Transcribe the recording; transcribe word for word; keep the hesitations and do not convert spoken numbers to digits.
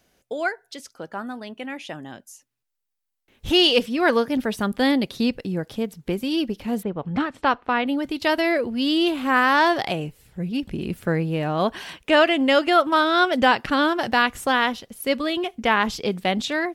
Or just click on the link in our show notes. Hey, if you are looking for something to keep your kids busy because they will not stop fighting with each other, we have a freebie for you. Go to no guilt mom dot com backslash sibling dash adventure